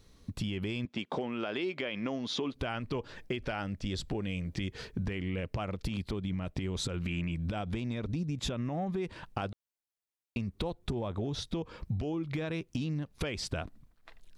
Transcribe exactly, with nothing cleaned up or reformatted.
eventi con la Lega e non soltanto, e tanti esponenti del partito di Matteo Salvini. Da venerdì diciannove a ventotto agosto, Bolgare in festa.